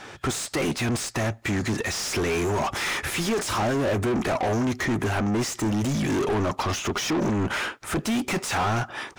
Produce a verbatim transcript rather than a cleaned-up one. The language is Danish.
På stadions, der er bygget af slaver. fireogtredive af hvem der oven i købet har mistet livet under konstruktionen, fordi Qatar,